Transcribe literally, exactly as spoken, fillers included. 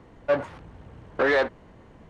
We're good.